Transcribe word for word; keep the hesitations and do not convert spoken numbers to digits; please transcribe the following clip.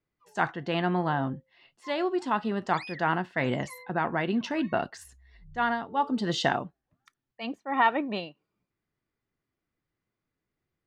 Doctor Dana Malone. Today we'll be talking with Doctor Donna Freitas about writing trade books. Donna, welcome to the show. Thanks for having me.